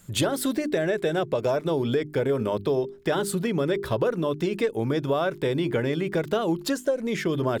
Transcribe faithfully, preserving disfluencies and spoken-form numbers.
જ્યાં સુધી તેણે તેના પગારનો ઉલ્લેખ કર્યો નહોતો ત્યાં સુધી મને ખબર નહોતી કે ઉમેદવાર તેની ગણેલી કરતાં ઉચ્ચ સ્તરની શોધમાં છે.